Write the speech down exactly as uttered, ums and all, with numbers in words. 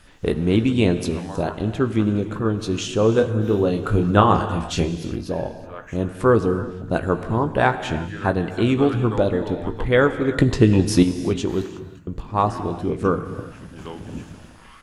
It may be answered that intervening occurrences show that her delay could not have changed the result, and further, that her prompt action had enabled her better to prepare for the contingency which it was impossible to avert.